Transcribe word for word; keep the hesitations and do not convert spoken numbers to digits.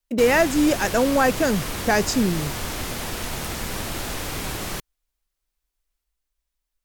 da yaji a ɗan waken ta cinye.